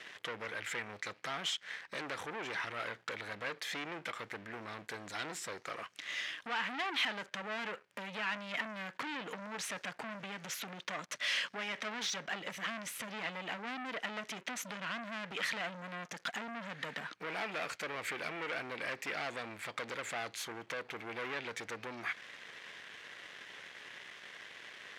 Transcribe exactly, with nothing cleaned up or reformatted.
أكتوبر ألفين وثلاثة عشر عند خروج حرائق الغابات في منطقة البلو ماونتنز عن السيطرة. وإعلان حالة طوارئ يعني أن كل الأمور ستكون بيد السلطات، ويتوجب الإذعان السريع للأوامر التي تصدر عنها بإخلاء المناطق المهددة. ولعل أخطر ما في الأمر أن الآتي أعظم، فقد رفعت سلطات الولاية التي تضم